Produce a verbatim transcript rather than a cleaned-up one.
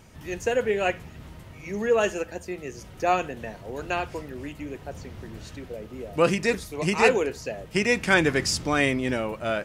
instead of being like, you realize that the cutscene is done now. We're not going to redo the cutscene for your stupid idea. Well, he did. He did. I would have said he did kind of explain. You know, uh,